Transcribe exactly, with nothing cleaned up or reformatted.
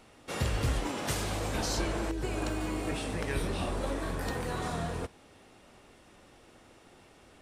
Peşine gelmiş.